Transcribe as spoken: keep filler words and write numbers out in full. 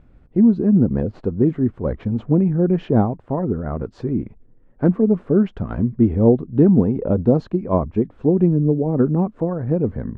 He was in the midst of these reflections when he heard a shout farther out at sea, and for the first time beheld dimly a dusky object floating in the water not far ahead of him.